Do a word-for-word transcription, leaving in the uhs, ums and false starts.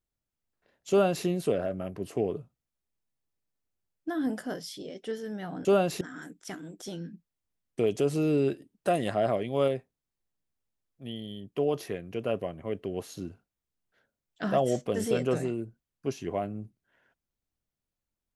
虽然薪水还蛮不错的，那很可惜，就是没有虽然拿奖金。对，就是但也还好，因为你多钱就代表你会多事，啊、但我本身就是不喜欢